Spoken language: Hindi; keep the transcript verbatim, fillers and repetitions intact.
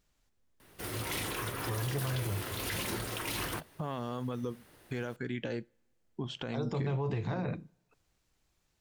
जैन के मारे थे? हाँ मतलब हेरा फेरी टाइप उस अरे टाइम के। तुमने वो देखा है,